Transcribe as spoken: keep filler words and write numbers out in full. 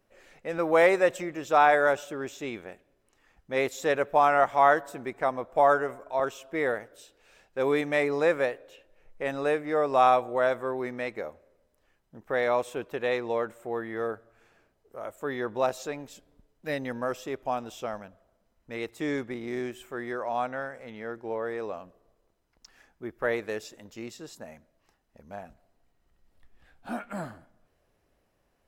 in the way that you desire us to receive it. May it sit upon our hearts and become a part of our spirits, that we may live it and live your love wherever we may go. We pray also today, Lord, for your uh, for your blessings and your mercy upon the sermon. May it too be used for your honor and your glory alone. We pray this in Jesus' name. Amen.